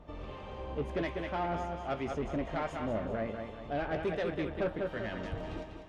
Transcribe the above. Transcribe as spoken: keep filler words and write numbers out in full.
It's gonna cost, obviously, it's gonna cost more, right? And I think that would be perfect for him.